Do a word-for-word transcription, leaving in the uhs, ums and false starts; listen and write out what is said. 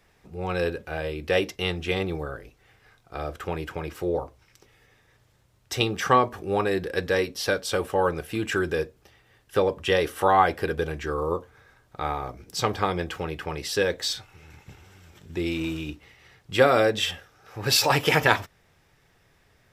wanted a date in January of twenty twenty-four. Team Trump wanted a date set so far in the future that Philip J. Fry could have been a juror um, sometime in twenty twenty-six. The judge was like, yeah, no,